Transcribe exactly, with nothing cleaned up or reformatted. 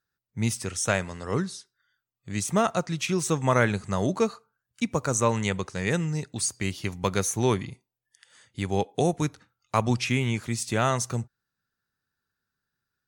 Мистер Саймон Роллс весьма отличился в моральных науках и показал необыкновенные успехи в богословии. Его опыт об учении христианском